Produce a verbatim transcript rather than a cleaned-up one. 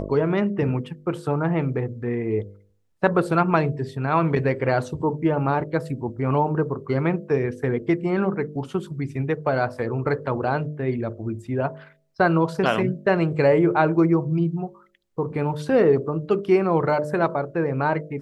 Obviamente, muchas personas en vez de, estas personas malintencionadas, en vez de crear su propia marca, su propio nombre, porque obviamente se ve que tienen los recursos suficientes para hacer un restaurante y la publicidad, o sea, no se Claro, sientan en crear ellos- algo ellos mismos, porque no sé, de pronto quieren ahorrarse la parte de marketing